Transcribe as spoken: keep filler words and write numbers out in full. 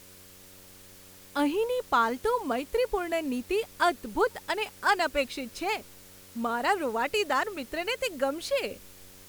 અહીંની પાલતુ મૈત્રીપૂર્ણ નીતિ અદ્ભુત અને અનપેક્ષિત છે. મારા રૂંવાટીદાર મિત્રને તે ગમશે!